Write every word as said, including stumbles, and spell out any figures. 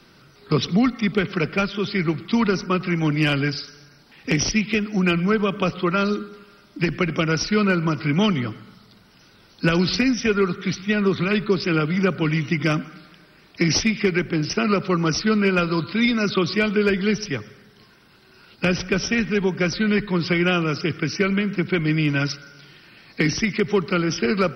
Los múltiples fracasos y rupturas matrimoniales exigen una nueva pastoral de preparación al matrimonio. La ausencia de los cristianos laicos en la vida política exige repensar la formación de la doctrina social de la Iglesia. La escasez de vocaciones consagradas, especialmente femeninas, exige fortalecer la